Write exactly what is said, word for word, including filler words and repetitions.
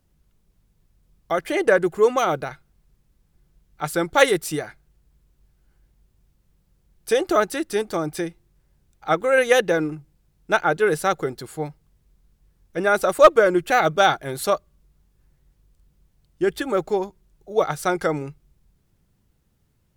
Ɔtwe dadu kurom a ɔda. Asɛmpa yɛ tia. Tintɔnte tintɔnte. Agoro yɛ dɛ no na ade resa akwantufo. Anyansafo baanu twa aba a nsɔ. Yetu mako wɔ asanka mu.